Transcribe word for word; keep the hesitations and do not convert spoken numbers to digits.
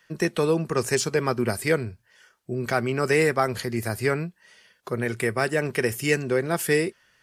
todo un proceso de maduración, un camino de evangelización con el que vayan creciendo en la fe